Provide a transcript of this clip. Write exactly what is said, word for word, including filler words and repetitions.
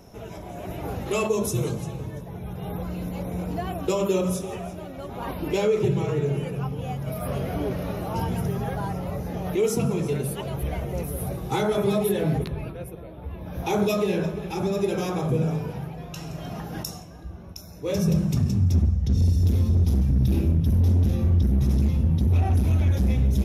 No books, sir. No dubs. Very wicked, married. You're so wicked. I'm lucky them. I'm lucky them. I'm lucky them. I'm lucky them. Where's it?